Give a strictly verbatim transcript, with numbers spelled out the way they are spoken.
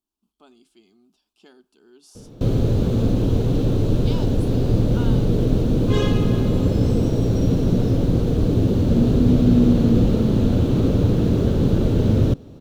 bunny-themed characters.